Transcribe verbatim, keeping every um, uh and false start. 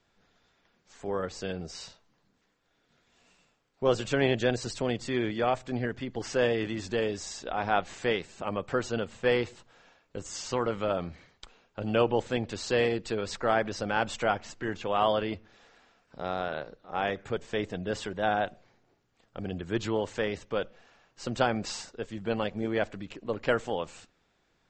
for our sins. Well, as you're turning to Genesis twenty-two, you often hear people say these days, I have faith. I'm a person of faith. It's sort of um, a noble thing to say, to ascribe to some abstract spirituality. Uh, I put faith in this or that. I'm an individual of faith, but sometimes, if you've been like me, we have to be a little careful of